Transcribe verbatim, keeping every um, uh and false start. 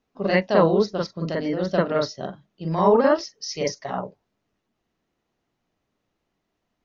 Correcte ús dels contenidors de brossa i moure'ls si escau.